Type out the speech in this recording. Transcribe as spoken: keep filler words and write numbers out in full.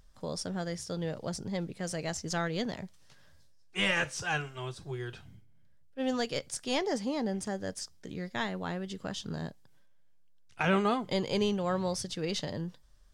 cool. Somehow they still knew it wasn't him because I guess he's already in there. Yeah, it's, I don't know, it's weird. But I mean, like, it scanned his hand and said that's your guy. Why would you question that? I don't know. In any normal situation.